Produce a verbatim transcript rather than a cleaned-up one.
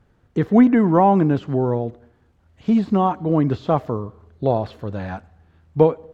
If we do wrong in this world, He's not going to suffer loss for that. But